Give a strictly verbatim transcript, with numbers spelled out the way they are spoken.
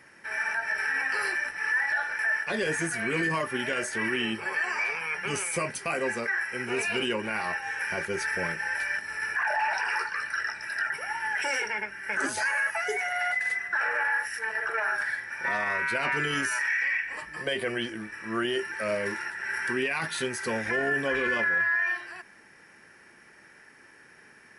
I guess it's really hard for you guys to read the subtitles in this video now, at this point. Uh, Japanese making re re uh, reactions to a whole nother level.